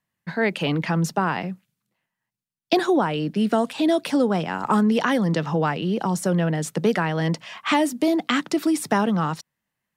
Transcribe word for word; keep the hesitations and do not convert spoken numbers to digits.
hurricane comes by. In Hawaii, the volcano Kilauea on the island of Hawaii, also known as the Big Island, has been actively spouting off